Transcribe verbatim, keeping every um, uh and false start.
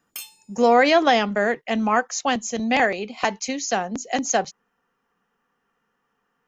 Gloria Lambert and Mark Swenson married, had two sons, and subsequently